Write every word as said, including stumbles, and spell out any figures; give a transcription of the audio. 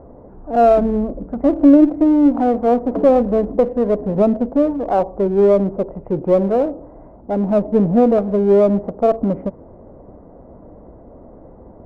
Um, Professor Mitri has also served as Special Representative of the U N Secretary General and has been head of the U N Support Mission.